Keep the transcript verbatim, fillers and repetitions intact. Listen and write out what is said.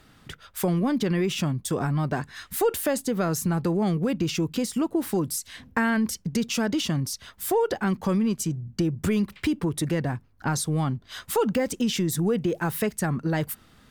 from one generation to another. Food festivals na the one where they showcase local foods and the traditions. Food and community, they bring people together as one. Food get issues where they affect them, like